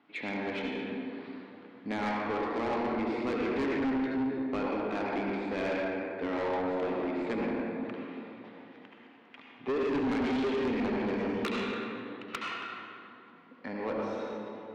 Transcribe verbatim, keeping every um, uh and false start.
transition. Now, of course, a lot can be slightly different, but with that being said, they're all slightly similar. This is my shifting mechanism, and what's